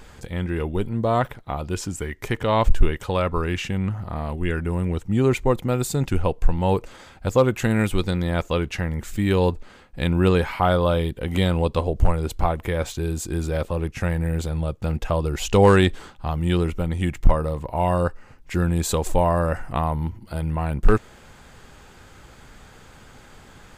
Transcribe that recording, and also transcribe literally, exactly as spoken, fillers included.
Andrea Wittenbach. Uh, this is a kickoff to a collaboration uh, we are doing with Mueller Sports Medicine to help promote athletic trainers within the athletic training field and really highlight, again, what the whole point of this podcast is, is athletic trainers, and let them tell their story. Uh, Mueller's been a huge part of our journey so far, um, and mine personally.